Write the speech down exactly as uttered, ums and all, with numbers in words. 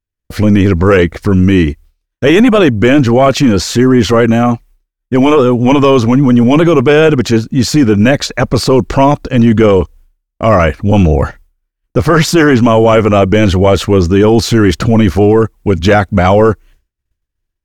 Definitely need a break from me. Hey, anybody binge watching a series right now? You know, one of the, one of those when when you want to go to bed, but you you see the next episode prompt and you go, all right, one more. The first series my wife and I binge watched was the old series twenty-four with Jack Bauer.